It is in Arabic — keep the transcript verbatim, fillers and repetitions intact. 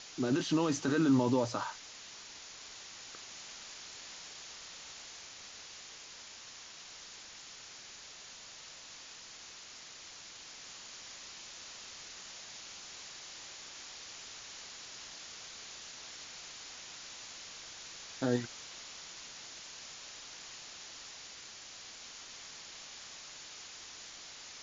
ما قدرش ان هو يستغل الموضوع صح. ايوه.